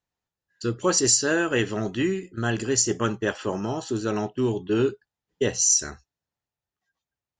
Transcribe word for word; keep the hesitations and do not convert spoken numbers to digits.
Ce processeur est vendu, malgré ses bonnes performances, aux alentours de pièces.